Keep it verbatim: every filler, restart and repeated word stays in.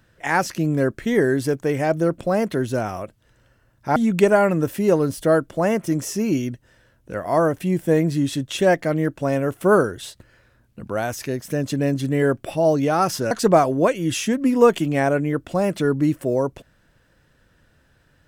asking their peers if they have their planters out. How do you get out in the field and start planting seed? There are a few things you should check on your planter first. Nebraska Extension Engineer Paul Yassa talks about what you should be looking at on your planter before planting.